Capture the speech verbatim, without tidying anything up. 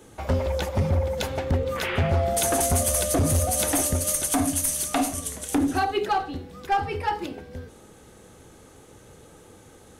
Copy, copy, copy, copy.